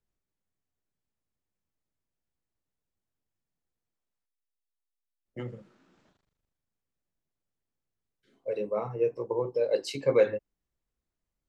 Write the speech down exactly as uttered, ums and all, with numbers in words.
हम्म। अरे वाह, यह तो बहुत अच्छी खबर है।